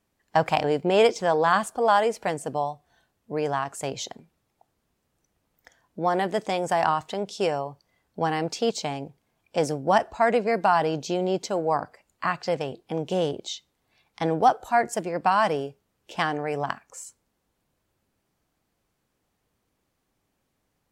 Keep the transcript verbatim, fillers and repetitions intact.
Okay, we've made it to the last Pilates principle, relaxation. One of the things I often cue when I'm teaching is what part of your body do you need to work, activate, engage, and what parts of your body can relax.